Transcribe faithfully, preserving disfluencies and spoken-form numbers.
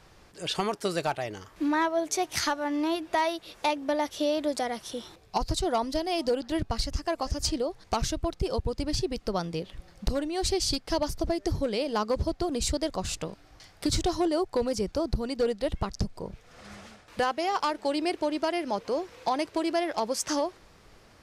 সামর্থ্য যে কাটায় না। মা বলছে খাবার নেই, তাই একবেলা খেয়ে রোজা রাখি। অথচ রমজানে এই দরিদ্রের পাশে থাকার কথা ছিল পার্শ্ববর্তী ও প্রতিবেশী বিত্তবানদের। ধর্মীয় সেই শিক্ষা বাস্তবায়িত হলে লাঘব হতো নিঃস্বদের কষ্ট, কিছুটা হলেও কমে যেত ধনী দরিদ্রের পার্থক্য। রাবেয়া আর করিমের পরিবারের মতো অনেক পরিবারের অবস্থাও